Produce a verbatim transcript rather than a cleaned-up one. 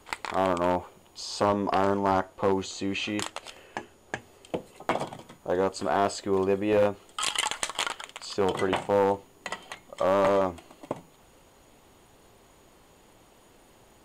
I don't know, some iron lactose sushi. I got some Ascuolibia, still pretty full. Uh,